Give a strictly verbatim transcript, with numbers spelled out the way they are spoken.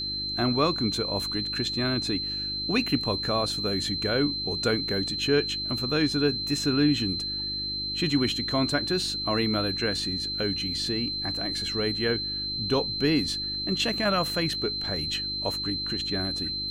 and welcome to Off-Grid Christianity, a weekly podcast for those who go or don't go to church and for those that are disillusioned. Should you wish to contact us, our email address is o g c at access radio dot biz, and check out our Facebook page, Off-Grid Christianity.